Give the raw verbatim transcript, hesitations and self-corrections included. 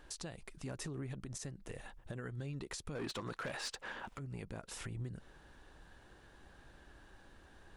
mistake. The artillery had been sent there, and it remained exposed on the crest only about three minutes.